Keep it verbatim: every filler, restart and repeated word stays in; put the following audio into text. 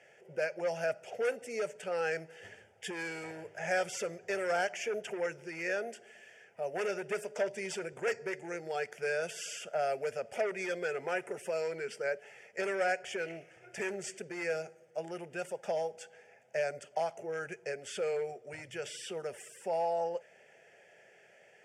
that we'll have plenty of time to have some interaction toward the end. Uh, one of the difficulties in a great big room like this uh, with a podium and a microphone is that interaction tends to be a, a little difficult and awkward, and so we just sort of fall